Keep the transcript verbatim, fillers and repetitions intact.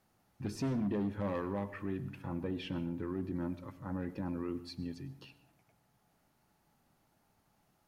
The scene gave her a rock-ribbed foundation in the rudiment of American roots music.